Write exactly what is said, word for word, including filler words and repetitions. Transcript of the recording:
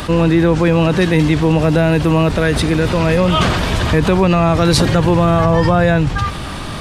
Nandito po yung mga tent, hindi po makadaan itong mga tricycle na ito ngayon. Ito po, nakakalusot na po mga kababayan.